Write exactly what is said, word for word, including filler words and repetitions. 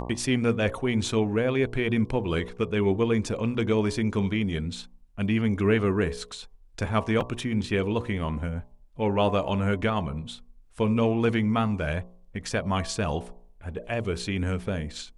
It seemed that their queen so rarely appeared in public that they were willing to undergo this inconvenience, and even graver risks, to have the opportunity of looking on her, or rather on her garments, for no living man there, except myself, had ever seen her face.